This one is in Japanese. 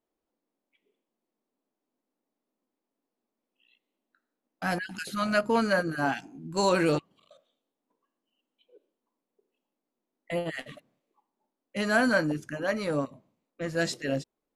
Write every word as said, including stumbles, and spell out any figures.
あ、なんかそんな困難なゴールを、ええ、え、何なんですか？何を目指してらっしゃる？